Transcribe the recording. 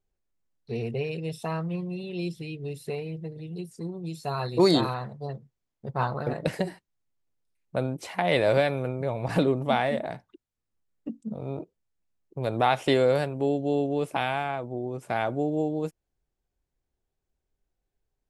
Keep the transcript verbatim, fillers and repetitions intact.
เดเดเมซามินิลิซิมิเซนลิลิซูมิซาลิอุ้ยซาเพื่อนไม่ฟังแล้วมัน เพื่อนมันใช่เหรอเพื่อนมันของมารูนไฟว์อ่ะมันเหมือนบราซิลเพื่อนบูบูบูซาบูซาบูบูบู